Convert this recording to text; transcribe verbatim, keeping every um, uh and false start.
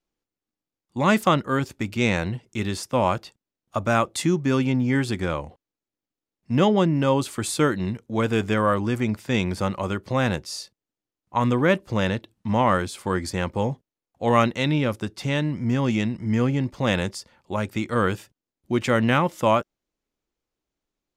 Life on Earth began, it is thought, about two billion years ago. No one knows for certain whether there are living things on other planets. On the red planet, Mars, for example, or on any of the ten million million planets like the Earth, which are now thought